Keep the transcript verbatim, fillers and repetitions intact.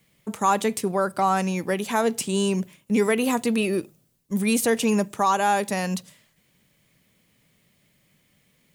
a project to work on, you already have a team, and you already have to be researching the product and